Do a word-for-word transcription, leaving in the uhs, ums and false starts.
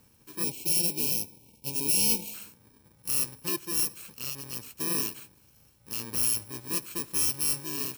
personable in the lives of patriots and in their schools. And uh, his lecture for how he has